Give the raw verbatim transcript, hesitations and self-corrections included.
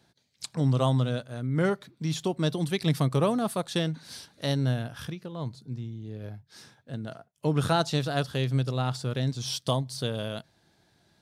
Onder andere uh, Merck, die stopt met de ontwikkeling van coronavaccin. En uh, Griekenland, die uh, een uh, obligatie heeft uitgegeven met de laagste rentestand. Uh,